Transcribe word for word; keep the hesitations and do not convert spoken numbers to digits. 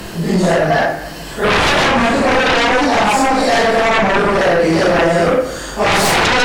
మంచి కార్యక్రమాలు మొదలుపెట్టారు.